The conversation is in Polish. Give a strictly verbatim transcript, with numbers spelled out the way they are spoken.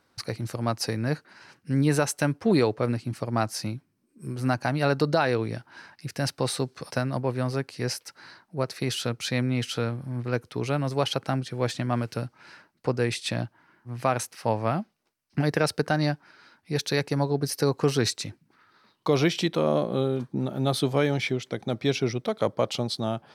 informacyjnych nie zastępują pewnych informacji znakami, ale dodają je. I w ten sposób ten obowiązek jest łatwiejszy, przyjemniejszy w lekturze, no zwłaszcza tam, gdzie właśnie mamy to podejście warstwowe. No i teraz pytanie jeszcze, jakie mogą być z tego korzyści? Korzyści to nasuwają się już tak na pierwszy rzut oka, patrząc na